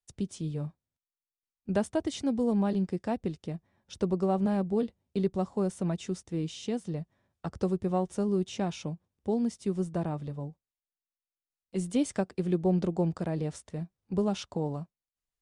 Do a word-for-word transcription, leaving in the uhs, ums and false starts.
Спить ее. Достаточно было маленькой капельки, чтобы головная боль или плохое самочувствие исчезли, а кто выпивал целую чашу, полностью выздоравливал. Здесь, как и в любом другом королевстве, была школа.